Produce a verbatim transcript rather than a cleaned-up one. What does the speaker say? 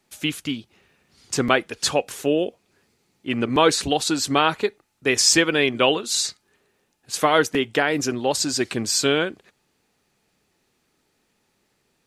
fifty to make the top four. In the most losses market, they're seventeen dollars. As far as their gains and losses are concerned,